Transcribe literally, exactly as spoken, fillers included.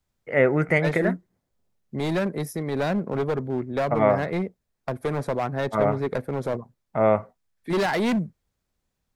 آه، قول تاني ماشي. كده. ميلان، اي سي ميلان، وليفربول لعبوا اه. النهائي ألفين وسبعة، نهائي تشامبيونز اه. ليج ألفين وسبعة. اه. في لعيب